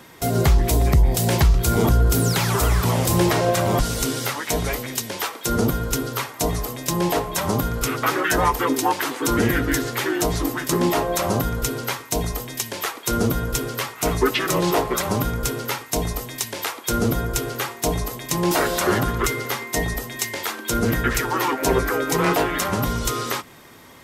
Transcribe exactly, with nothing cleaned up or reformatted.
Been working for me and these kids, so we've been. But you know something? I say, but if you really want to know what I need.